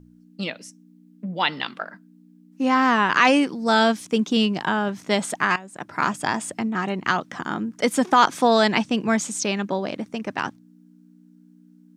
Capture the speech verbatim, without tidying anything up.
you know, one number. Yeah, I love thinking of this as a process and not an outcome. It's a thoughtful and I think more sustainable way to think about